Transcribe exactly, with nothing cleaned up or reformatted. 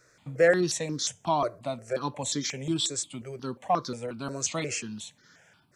very same spot that the opposition uses to do their protests, their demonstrations.